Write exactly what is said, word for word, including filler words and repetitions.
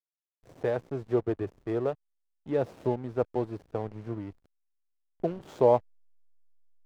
cessas de obedecê-la e assumes a posição de juiz. Um só